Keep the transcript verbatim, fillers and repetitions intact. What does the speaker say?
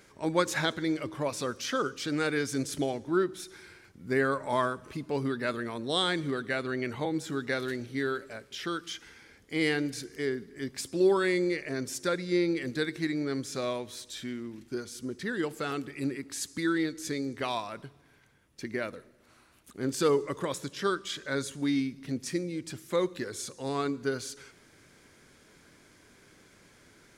on what's happening across our church, and that is in small groups. There are people who are gathering online, who are gathering in homes, who are gathering here at church, and exploring and studying and dedicating themselves to this material found in experiencing God together. And so across the church, as we continue to focus on this